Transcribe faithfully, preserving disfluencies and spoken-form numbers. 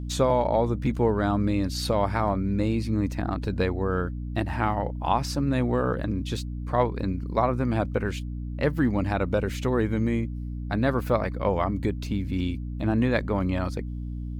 saw all the people around me and saw how amazingly talented they were and how awesome they were, and just probably, and a lot of them had better, everyone had a better story than me. I never felt like, oh, I'm good T V. And I knew that going in. I was like,